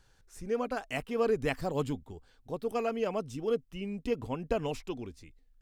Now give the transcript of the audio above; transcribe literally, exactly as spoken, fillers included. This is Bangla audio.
সিনেমাটা একেবারে দেখার অযোগ্য। গতকাল আমি আমার জীবনের তিনটে ঘন্টা নষ্ট করেছি।